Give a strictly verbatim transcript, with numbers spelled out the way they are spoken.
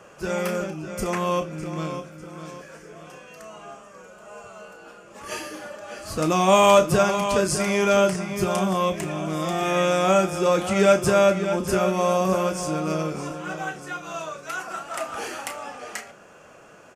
صلاة كثيرة تامة زاكية متواصلة